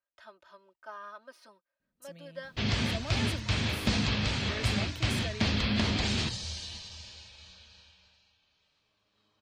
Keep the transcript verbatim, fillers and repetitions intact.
ꯊꯝꯐꯝ ꯀꯥ ꯑꯃꯁꯨꯡ ꯃꯗꯨꯗ